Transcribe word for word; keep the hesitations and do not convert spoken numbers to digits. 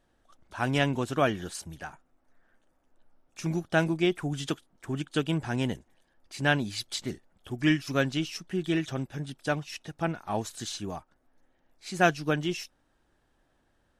방해한 것으로 알려졌습니다. 중국 당국의 조직적, 조직적인 방해는 지난 이십칠일 독일 주간지 슈필겔 전 편집장 슈테판 아우스트 씨와 시사 주간지 슈